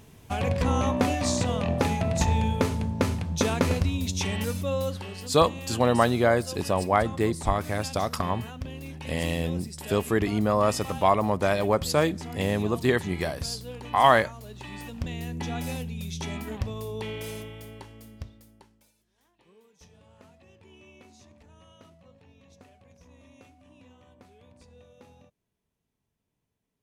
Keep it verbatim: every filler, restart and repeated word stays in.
So, just want to remind you guys, it's on wide date podcast dot com, and feel free to email us at the bottom of that website, and we'd love to hear from you guys. All right.